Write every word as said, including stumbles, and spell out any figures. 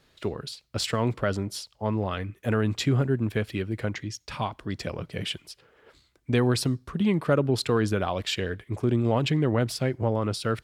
stores, a strong presence online, and are in two hundred fifty of the country's top retail locations. There were some pretty incredible stories that Alex shared, including launching their website while on a surf